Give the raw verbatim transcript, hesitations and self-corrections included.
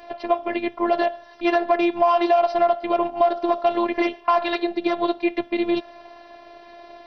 அமைச்சகம் வெளியிட்டுள்ளது. இதன்படி மாநில அரசு நடத்தி வரும் மருத்துவக் கல்லூரிகளில் அகில இந்திய ஒதுக்கீட்டு பிரிவில்